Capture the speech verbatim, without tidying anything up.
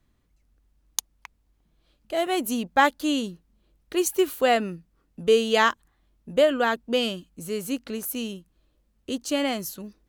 Kebe paki Kristi fuem beya beluakpen Jésus Christ itienensu.